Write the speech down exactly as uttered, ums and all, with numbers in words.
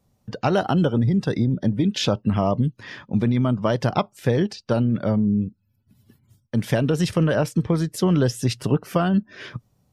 alle anderen hinter ihm einen Windschatten haben und wenn jemand weiter abfällt, dann ähm, entfernt er sich von der ersten Position, lässt sich zurückfallen